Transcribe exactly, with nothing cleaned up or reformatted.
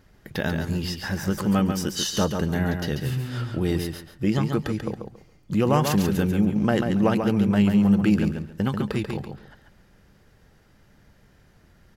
And he has little moments that stud the narrative with, these aren't good people. You're laughing with them, you may like them, you may even want to be them. They're not good people.